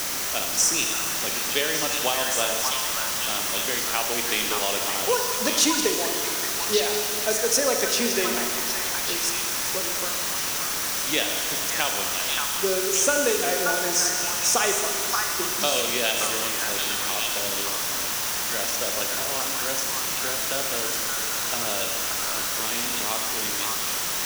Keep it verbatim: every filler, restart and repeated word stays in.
uh, scene. Like, it's very much Wild West, um, like very cowboy themed a lot of times. Well, the Tuesday one. Yeah, I'd say like the Tuesday night is what you're from. Yeah, because it's cowboy night. The Sunday night one is sci-fi. Oh yeah, everyone's like in cosplay, dressed up like, oh, I'm dressed, dressed up as uh, Brian Rockley.